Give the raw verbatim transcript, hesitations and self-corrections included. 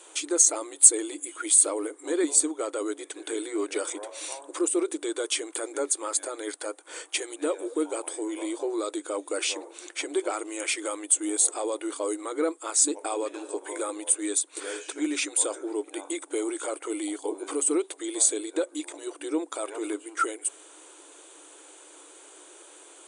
და სამი წელი იქვე სწავლე. მე ისევ გადავედით მთელი ოჯახით. უпростоრეთ დედა ჩემთან და ძმასთან ერთად. ჩემი და უკვე გათხოვილი იყო ვლადიკავკაზში. შემდეგ არმიაში გამიწვიეს. ავად ვიყავი, მაგრამ ასე ავადმყოფი გამიწვიეს. თბილისში მსახურობდი. იქ ბევრი ქართველი იყო. უпростоრეთ თბილისელი და იქ მივხვდი რომ ქართველები ჩვენ